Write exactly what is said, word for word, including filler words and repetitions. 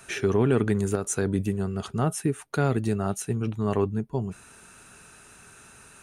роль Организации Объединенных Наций в координации международной помощи.